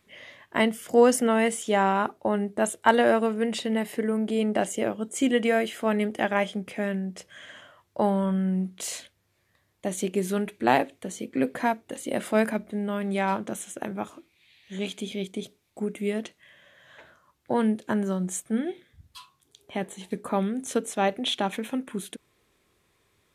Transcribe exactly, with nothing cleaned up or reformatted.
ein frohes neues Jahr und dass alle eure Wünsche in Erfüllung gehen, dass ihr eure Ziele, die ihr euch vornehmt, erreichen könnt und dass ihr gesund bleibt, dass ihr Glück habt, dass ihr Erfolg habt im neuen Jahr und dass es einfach richtig, richtig gut wird. Und ansonsten herzlich willkommen zur zweiten Staffel von Puste.